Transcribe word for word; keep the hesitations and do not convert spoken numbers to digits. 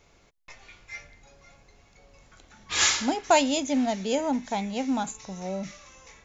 мы поедем на белом коне в москву